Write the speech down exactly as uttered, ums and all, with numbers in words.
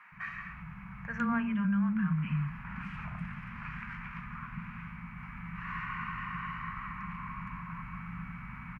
There's a lot you don't know about me.